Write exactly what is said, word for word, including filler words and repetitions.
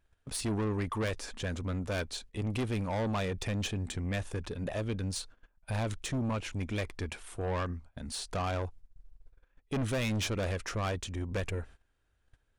You will regret, gentlemen, that in giving all my attention to method and evidence, I have too much neglected form and style. In vain should I have tried to do better.